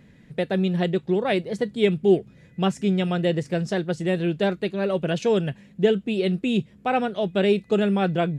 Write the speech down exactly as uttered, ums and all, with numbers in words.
Petamin hydrochloride este tiempo. Masking niya man dedescansa el Presidente Duterte con el operasyon del P N P para man operate con el mga drug